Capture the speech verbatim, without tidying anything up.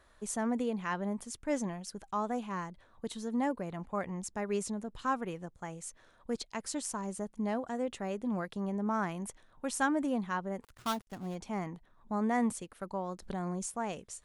some of the inhabitants as prisoners with all they had, which was of no great importance by reason of the poverty of the place, which exerciseth no other trade than working in the mines, where some of the inhabitants constantly attend, while none seek for gold, but only slaves.